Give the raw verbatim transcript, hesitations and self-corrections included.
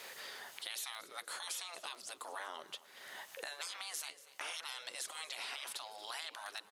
Okay, so the cursing of the ground. This means that Adam is going to have to labor the